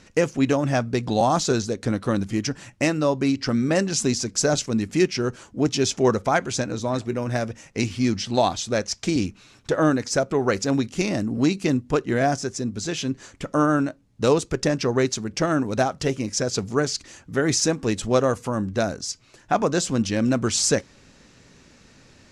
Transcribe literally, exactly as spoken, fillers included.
if we don't have big losses that can occur in the future, and they'll be tremendously successful in the future, which is four to five percent, as long as we don't have a huge loss. So that's key to earn acceptable rates. And we can. We can put your assets in position to earn those potential rates of return without taking excessive risk. Very simply, it's what our firm does. How about this one, Jim? Number six.